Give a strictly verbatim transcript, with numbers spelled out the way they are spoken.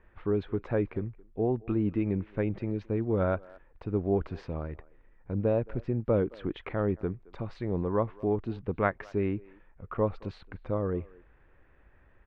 for us were taken, all bleeding and fainting as they were, to the waterside, and there put in boats which carried them, tossing on the rough waters of the Black Sea, across to Scutari.